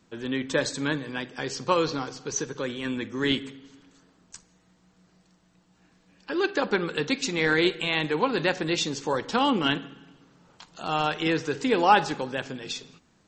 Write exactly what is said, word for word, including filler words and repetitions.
of the New Testament, and I, I suppose not specifically in the Greek. I looked up in a dictionary, and one of the definitions for atonement uh, is the theological definition.